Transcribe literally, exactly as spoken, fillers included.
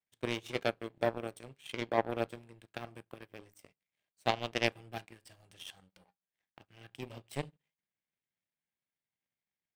করে সেটা বাবর আজম, সেই বাবর আজম কিন্তু কামব্যাক করে ফেলেছে। সো আমাদের এখন বাকি হচ্ছে আমাদের শান্ত। আপনারা কি ভাবছেন?